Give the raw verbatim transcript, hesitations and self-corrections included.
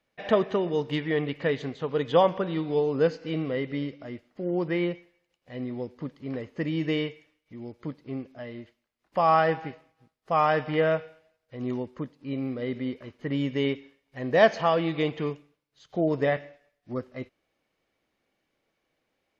total will give you indication. So, for example, you will list in maybe a four there, and you will put in a three there. You will put in a five, five here, and you will put in maybe a three there. And that's how you're going to score that with a